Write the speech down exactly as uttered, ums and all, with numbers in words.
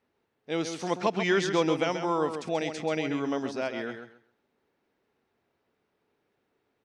And it was, it was from a couple, couple years ago, November of twenty twenty. Who remembers that year?